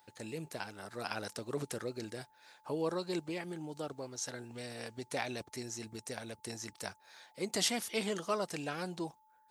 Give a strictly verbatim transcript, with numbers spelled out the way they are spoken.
اتكلمت على الر- على تجربة الراجل ده. هو الراجل بيعمل مضاربة مثلا، ما بتعلى بتنزل بتعلى بتنزل بتاع. انت شايف ايه الغلط اللي عنده